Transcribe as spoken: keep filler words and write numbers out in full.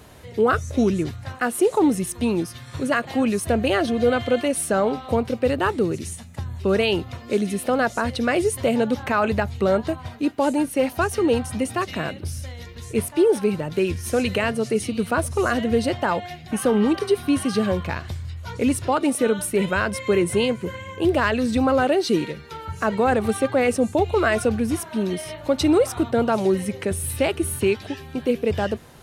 Um acúlio. Assim como os espinhos, os acúlios também ajudam na proteção contra predadores. Porém, eles estão na parte mais externa do caule da planta e podem ser facilmente destacados. Espinhos verdadeiros são ligados ao tecido vascular do vegetal e são muito difíceis de arrancar. Eles podem ser observados, por exemplo, em galhos de uma laranjeira. Agora você conhece um pouco mais sobre os espinhos. Continue escutando a música Segue Seco, interpretada por